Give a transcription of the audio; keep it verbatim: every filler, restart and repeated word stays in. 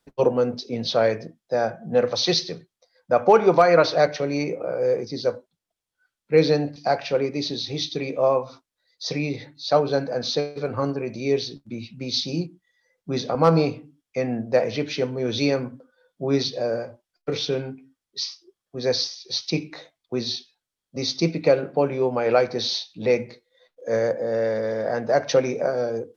dormant inside the nervous system. The poliovirus actually, uh, it is a present, actually, this is history of three thousand seven hundred years B C with a mummy in the Egyptian museum with a person with a stick with this typical poliomyelitis leg. Uh, uh, and actually, uh,